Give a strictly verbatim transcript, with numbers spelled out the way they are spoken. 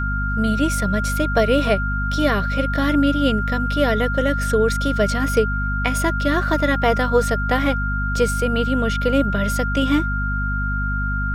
मेरी समझ से परे है कि आख़िरकार मेरी इनकम के अलग अलग सोर्स की वजह से ऐसा क्या खतरा पैदा हो सकता है जिससे मेरी मुश्किलें बढ़ सकती हैं।